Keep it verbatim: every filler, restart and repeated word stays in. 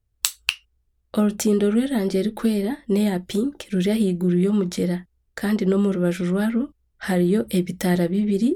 Orutindo rw'erangi erikwera n'eya pink ruri ahaiguru y'omugyera kandi n'omu rubaju rwarwo hariyo ebitaara bibiri